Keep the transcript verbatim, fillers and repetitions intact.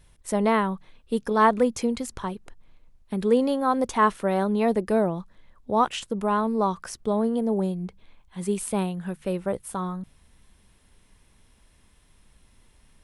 So now he gladly tuned his pipe, and leaning on the taffrail near the girl, watched the brown locks blowing in the wind as he sang her favorite song.